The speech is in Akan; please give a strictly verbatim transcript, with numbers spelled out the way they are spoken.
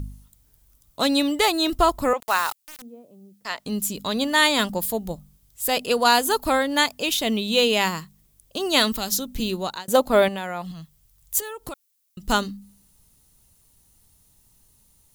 Onyim dɛ nyimpa kor bɔ a ɔyɛ enyika nti ɔnye n'ayankofo bɔ. Sɛ ɛwɔ adzekɔr na ehwɛ no yie a, inya mfaso pii wɔ adzekɔr nara ho. Tir kor mpam.